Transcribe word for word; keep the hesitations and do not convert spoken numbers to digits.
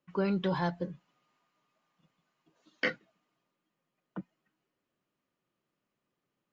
going to happen?